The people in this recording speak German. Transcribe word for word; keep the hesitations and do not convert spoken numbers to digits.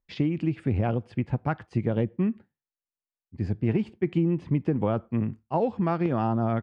schädlich für Herz wie Tabakzigaretten. Und dieser Bericht beginnt mit den Worten: Auch Marihuana